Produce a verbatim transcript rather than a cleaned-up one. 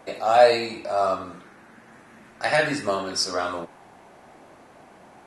I um, I have these moments around the